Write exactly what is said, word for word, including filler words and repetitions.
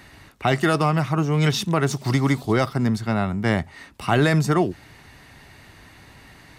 밟기라도 하면 하루 종일 신발에서 구리구리 고약한 냄새가 나는데 발냄새로